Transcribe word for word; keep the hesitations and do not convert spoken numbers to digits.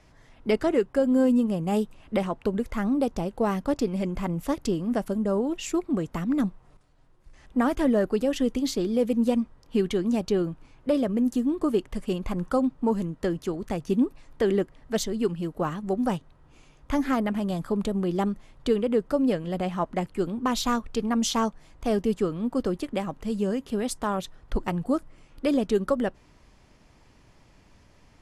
Để có được cơ ngơi như ngày nay, Đại học Tôn Đức Thắng đã trải qua quá trình hình thành, phát triển và phấn đấu suốt mười tám năm. Nói theo lời của giáo sư tiến sĩ Lê Vinh Danh, hiệu trưởng nhà trường, đây là minh chứng của việc thực hiện thành công mô hình tự chủ tài chính, tự lực và sử dụng hiệu quả vốn vay. Tháng hai năm hai nghìn không trăm mười lăm, trường đã được công nhận là đại học đạt chuẩn ba sao trên năm sao theo tiêu chuẩn của Tổ chức Đại học Thế giới Q S Stars thuộc Anh Quốc. Đây là trường công lập